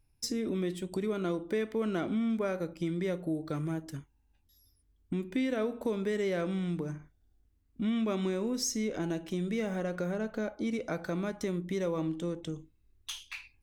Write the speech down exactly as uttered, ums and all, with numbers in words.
umechukuliwa na upepo na mbwa akakimbia kuukamata. Mpira uko mbele ya mbwa. Mbwa mweusi anakimbia haraka haraka ili akamate mpira wa mtoto.